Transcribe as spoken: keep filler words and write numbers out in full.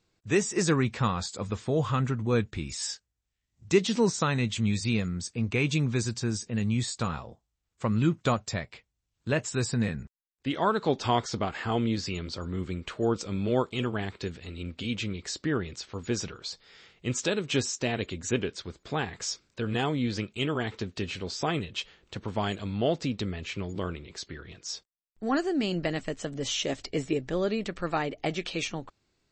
This is a recast of the four hundred word piece. Digital Signage Museums engaging visitors in a new style. From Loop dot tech. Let's listen in. The article talks about how museums are moving towards a more interactive and engaging experience for visitors. Instead of just static exhibits with plaques, they're now using interactive digital signage to provide a multi-dimensional learning experience. One of the main benefits of this shift is the ability to provide educational